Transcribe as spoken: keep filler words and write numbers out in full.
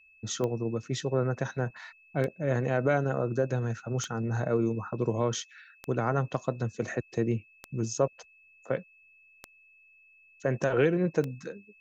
الشغل، ويبقى في شغلانات إحنا أ يعني آبائنا وأجدادنا ما يفهموش عنها أوي وما حضروهاش، والعالم تقدّم في الحتّة دي، بالضبط. ف فأنت غير إن أنت د